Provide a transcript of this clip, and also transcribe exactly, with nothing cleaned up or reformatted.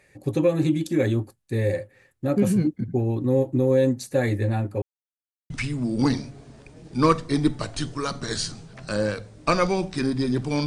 言葉の響きが良くて、なんかすごくこうの農園地帯でなんか P will win, not any particular person. Uh, Honorable Kennedy Agyapong